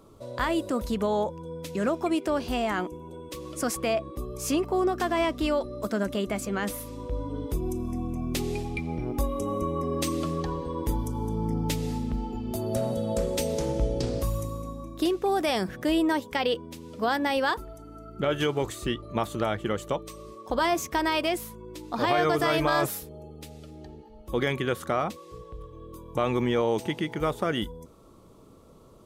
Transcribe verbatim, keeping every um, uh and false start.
愛と希望、喜びと平安、そして信仰の輝きをお届けいたします。金宝殿福音の光、ご案内はラジオ牧師増田博と小林かなえです。おはようございます。お元気ですか？番組をお聞きくださり